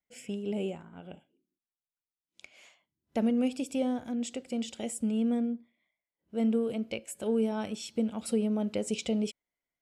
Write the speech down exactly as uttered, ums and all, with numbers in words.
viele Jahre. Damit möchte ich dir ein Stück den Stress nehmen, wenn du entdeckst, oh ja, ich bin auch so jemand, der sich ständig